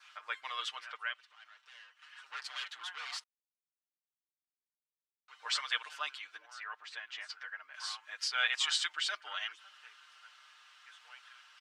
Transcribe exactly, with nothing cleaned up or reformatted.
Like one of those ones that the rabbit's behind right there. So it's only up to his waist. Or someone's able to flank you, then it's zero percent chance that they're going to miss. It's uh, it's just super simple, and